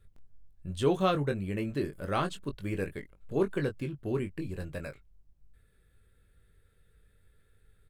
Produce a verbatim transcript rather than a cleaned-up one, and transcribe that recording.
ஜோஹாருடன் இணைந்து ராஜ்புத் வீரர்கள் போர்க்களத்தில் போரிட்டு இறந்தனர்.